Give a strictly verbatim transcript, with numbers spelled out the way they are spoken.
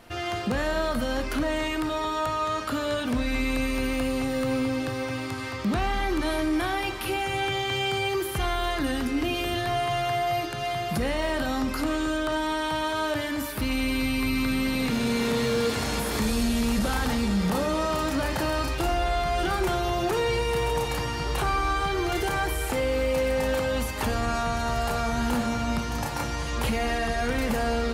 Well, the claymore could wheel when the night came, silently lay dead on Culloden's field. Steve Bonnet rose like a bird on the wing, on with our sailors' cry, carried a